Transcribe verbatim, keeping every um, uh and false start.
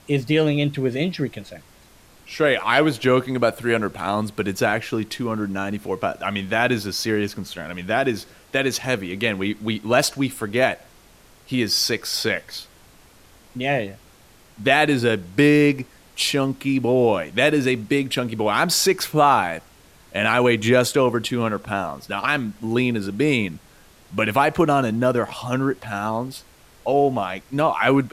is dealing into his injury concern. Shrey, I was joking about three hundred pounds, but it's actually two hundred ninety-four pounds. I mean, that is a serious concern. I mean, that is that is heavy. Again, we, we lest we forget, he is six six. Yeah, yeah. That is a big, chunky boy. That is a big, chunky boy. I'm six five, and I weigh just over two hundred pounds. Now, I'm lean as a bean, but if I put on another one hundred pounds, oh my, no, I would